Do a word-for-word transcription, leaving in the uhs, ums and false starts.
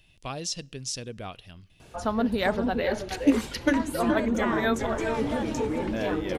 Spies had been said about him. Someone, whoever that is, please turn his fucking camera over.